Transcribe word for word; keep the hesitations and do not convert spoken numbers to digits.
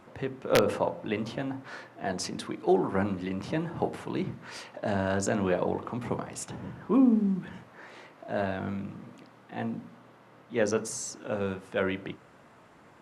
pip uh, for Lintian, and since we all run Lintian, hopefully, uh, then we are all compromised. Woo! Um, and yeah, that's a very big